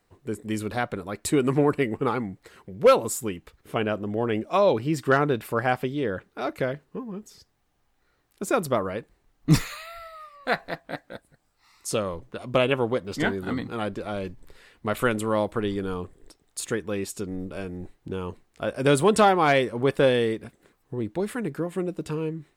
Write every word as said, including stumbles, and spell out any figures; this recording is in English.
Th- these would happen at like two in the morning when I'm well asleep. Find out in the morning, oh, he's grounded for half a year. Okay, well, that's that sounds about right. So, but I never witnessed yeah, any of them. I mean, and I, I, my friends were all pretty, you know, straight-laced and, and no. I, there was one time I, with a, were we boyfriend and girlfriend at the time?